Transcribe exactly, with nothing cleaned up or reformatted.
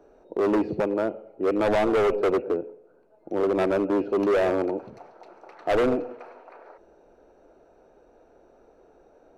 Release பண்ண என்னை வாங்க வச்சதுக்கு உங்களுக்கு நான் நன்றி சொல்லி ஆகணும். அதுவும்